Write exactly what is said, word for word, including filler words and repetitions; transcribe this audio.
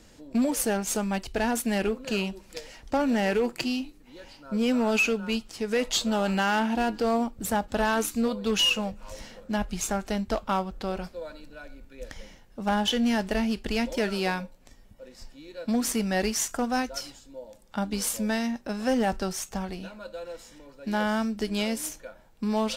Musel som mať prázdne ruky. Plné ruky nemôžu byť večnou náhradou za prázdnu dušu, napísal tento autor. Vážení a drahí priatelia, musíme riskovať, aby sme veľa dostali. Nám dnes